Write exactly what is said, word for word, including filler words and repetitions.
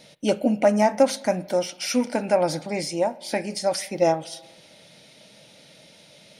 i acompanyat dels cantors surten de l'església seguits dels fidels.